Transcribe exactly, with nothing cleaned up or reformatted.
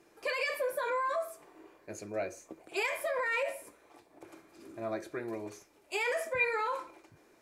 Can I get some summer rolls? And some rice. And some rice. And I like spring rolls. And a spring roll.